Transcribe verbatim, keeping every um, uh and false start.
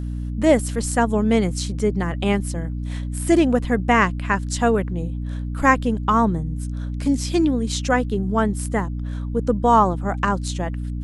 This for several minutes she did not answer, sitting with her back half toward me, cracking almonds, continually striking one step with the ball of her outstretched